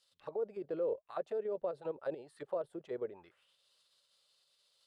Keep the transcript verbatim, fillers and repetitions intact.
భగవద్గీతలో ఆచార్యోపాసనం అని సిఫార్సు చేయబడింది.